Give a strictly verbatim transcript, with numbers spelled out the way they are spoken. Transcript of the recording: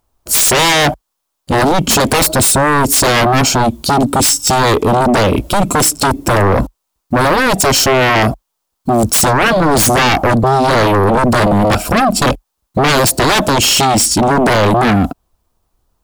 це річ, яка стосується нашої кількості людей, кількості тіла. Виявляється, що в цілому за однією людиною на фронті має стояти шість людей на